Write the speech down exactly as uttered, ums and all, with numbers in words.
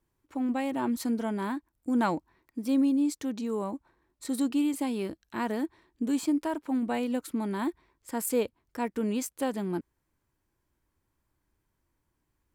फंबाय रामचन्द्रनआ उनाव जेमिनी स्टुडिय'आव सुजुगिरि जायो आरो दुइसिनथार फंबाय लक्ष्मणआ सासे कार्टुनिस्ट जादोंमोन।